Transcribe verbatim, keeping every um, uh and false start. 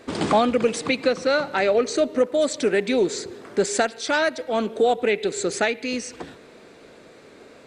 Honourable Speaker, sir, I also propose to reduce the surcharge on cooperative societies